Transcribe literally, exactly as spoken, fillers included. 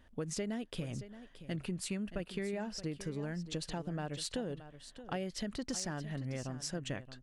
Wednesday night came, Wednesday night came and consumed and by consumed curiosity by to learn just how the matter stood, I attempted to sound Henriette on the subject.